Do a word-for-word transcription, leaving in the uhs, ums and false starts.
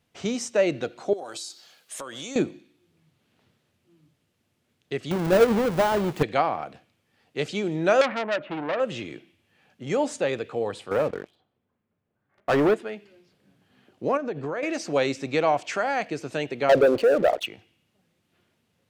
He stayed the course for you. If you know your value to God, if you know how much He loves you, you'll stay the course for others. Are you with me? One of the greatest ways to get off track is to think that God doesn't care about you.